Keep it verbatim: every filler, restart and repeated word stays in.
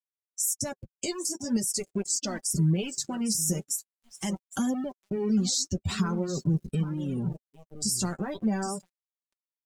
Step into the Mystic, which starts May twenty-sixth, and unleash the power within you. To start right now,